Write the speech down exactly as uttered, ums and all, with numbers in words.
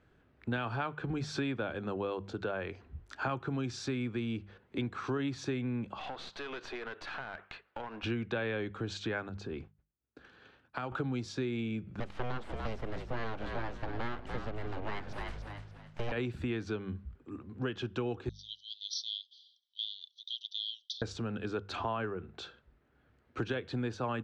Now, how can we see that in the world today? How can we see the increasing hostility and attack on Judeo-Christianity? How can we see the philosophies in this world as well as the Marxism in the West, the atheism? Richard Dawkins, the Testament is a tyrant, projecting this idea